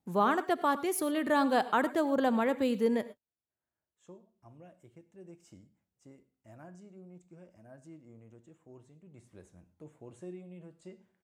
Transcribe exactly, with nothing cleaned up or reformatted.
வானத்தை பார்த்தே சொல்லிடுறாங்க அடுத்த ஊர்ல மழை பெய்யுதுன்னு. সো আমরা এক্ষেত্রে দেখছি যে এনার্জির ইউনিট কি হয়, এনার্জির ইউনিট হচ্ছে ফোর্স ইনটু ডিসপ্লেসমেন্ট। তো ফোর্সের ইউনিট হচ্ছে